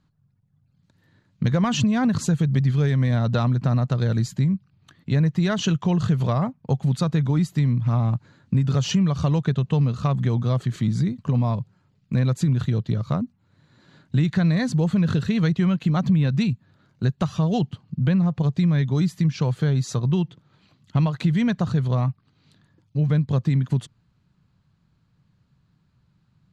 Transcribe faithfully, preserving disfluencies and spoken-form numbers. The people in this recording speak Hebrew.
מגמה שנייה נחשפת בדברי ימי האדם לטענת הריאליסטים, היא הנטייה של כל חברה או קבוצת אגואיסטים הנדרשים לחלוק את אותו מרחב גיאוגרפי פיזי, כלומר נאלצים לחיות יחד, להיכנס באופן הכרחי והייתי אומר כמעט מיידי לתחרות בין הפרטים האגואיסטים שואפי ההישרדות המרכיבים את החברה ובין פרטים מקבוצות.